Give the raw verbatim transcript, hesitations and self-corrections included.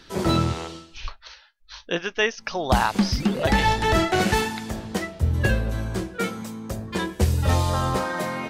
Did they just collapse? Like